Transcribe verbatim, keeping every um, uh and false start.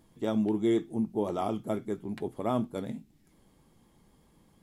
क्या मुर्गे उनको हलाल करके तो उनको फराम करें।